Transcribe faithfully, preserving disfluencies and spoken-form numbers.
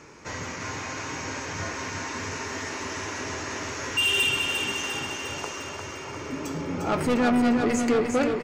और फिर हम इसके ऊपर